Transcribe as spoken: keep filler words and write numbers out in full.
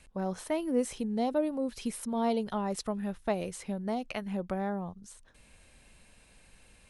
While saying this, he never removed his smiling eyes from her face, her neck and her bare arms.